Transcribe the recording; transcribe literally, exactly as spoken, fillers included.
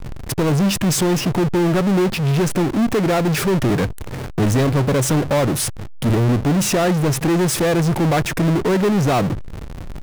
pelas instituições que compõem o Gabinete de Gestão Integrada de Fronteira. Um exemplo é a Operação Horus, que reúne policiais das três esferas de combate ao crime organizado,